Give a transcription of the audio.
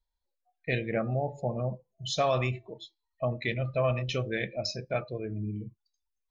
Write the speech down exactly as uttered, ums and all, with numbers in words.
El gramófono usaba discos, aunque no estaban hechos de acetato de vinilo.